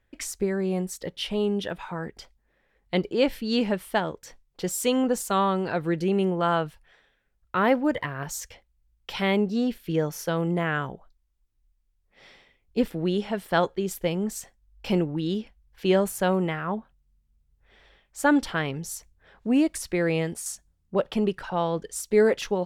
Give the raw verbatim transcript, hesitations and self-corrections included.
experienced a change of heart, and if ye have felt to sing the song of redeeming love, I would ask, can ye feel so now? If we have felt these things, can we feel so now? Sometimes we experience what can be called spiritual